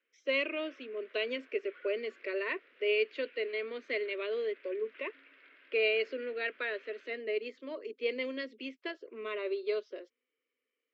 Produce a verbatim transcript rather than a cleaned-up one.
cerros y montañas que se pueden escalar. De hecho, tenemos el Nevado de Toluca, que es un lugar para hacer senderismo y tiene unas vistas maravillosas.